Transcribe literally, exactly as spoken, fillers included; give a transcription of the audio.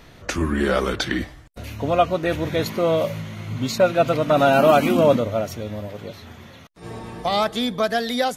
to reality. Kamalaksha Debpur case তো বিশ্বাসঘাতকতা না, আরো আগেও হওয়া দরকার আছে মনে করি। পার্টি বদল লিয়া